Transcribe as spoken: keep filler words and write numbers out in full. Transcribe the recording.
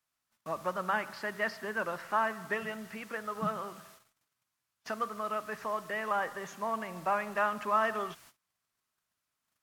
What Brother Mike said yesterday, there are five billion people in the world. Some of them are up before daylight this morning, bowing down to idols.